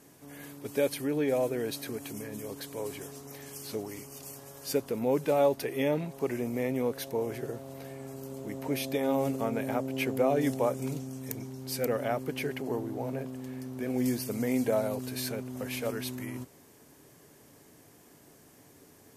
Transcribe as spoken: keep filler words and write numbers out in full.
But that's really all there is to it to manual exposure. So we set the mode dial to M, put it in manual exposure. We push down on the aperture value button and set our aperture to where we want it. Then we use the main dial to set our shutter speed.